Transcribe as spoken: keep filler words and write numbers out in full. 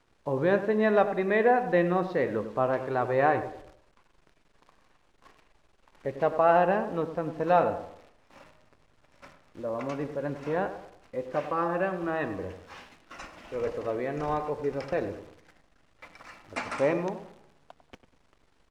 Os voy a enseñar la primera de no celos, para que la veáis. Esta pájara no está encelada. La vamos a diferenciar. Esta pájara es una hembra, pero que todavía no ha cogido celos. La cogemos.